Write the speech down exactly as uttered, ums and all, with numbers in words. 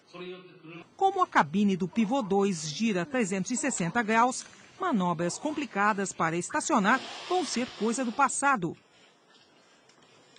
Como a cabine do Pivô dois gira trezentos e sessenta graus, manobras complicadas para estacionar vão ser coisa do passado.